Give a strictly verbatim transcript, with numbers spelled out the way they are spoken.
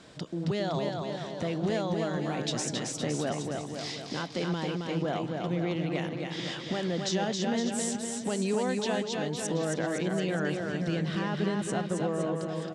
will, will. They will learn righteousness. They will. Not they might, they will. Let me read it again. When the judgments, when your judgments, Lord, are in the earth, the inhabitants of the world